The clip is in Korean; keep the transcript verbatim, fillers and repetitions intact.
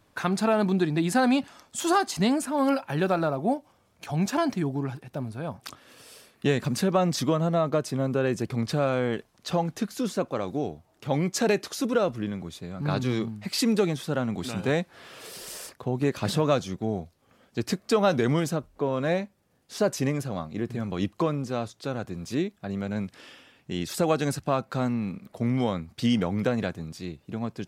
감찰하는 분들인데 이 사람이 수사 진행 상황을 알려달라고 경찰한테 요구를 했다면서요? 예, 감찰반 직원 하나가 지난달에 이제 경찰청 특수수사과라고 경찰의 특수부라 불리는 곳이에요. 그러니까 음. 아주 핵심적인 수사라는 곳인데 네. 거기에 가셔가지고 이제 특정한 뇌물 사건의 수사 진행 상황, 이를테면 뭐 입건자 숫자라든지 아니면은 이 수사 과정에서 파악한 공무원 비명단이라든지 이런 것들